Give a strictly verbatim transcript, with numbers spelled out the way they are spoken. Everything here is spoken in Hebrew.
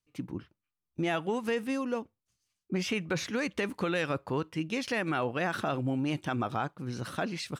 טיבול. מיהרו והביאו לו. ושהתבשלו היטב כל הירקות, הגיש להם האורח הערמומי את המרק, וזכה לשבחם.